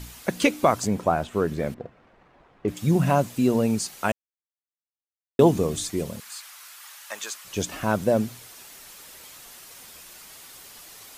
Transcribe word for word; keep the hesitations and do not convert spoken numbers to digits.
A kickboxing class, for example. If you have feelings, I feel those feelings and just, just have them.